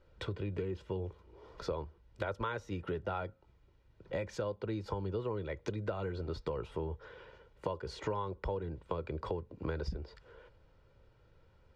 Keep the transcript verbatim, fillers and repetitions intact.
two, three days full. So that's my secret, dog. X L threes, homie. Those are only like three dollars in the stores, fool. Fucking strong, potent, fucking cold medicines.